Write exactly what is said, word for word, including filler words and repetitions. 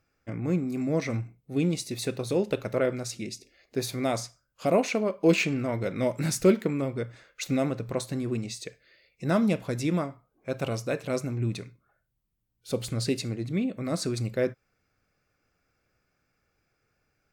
мы не можем вынести все то золото, которое в нас есть. То есть в нас хорошего очень много, но настолько много, что нам это просто не вынести. И нам необходимо это раздать разным людям. Собственно, с этими людьми у нас и возникает